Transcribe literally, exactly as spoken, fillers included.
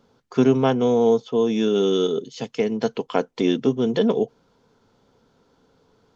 車のそういう車検だとかっていう部分での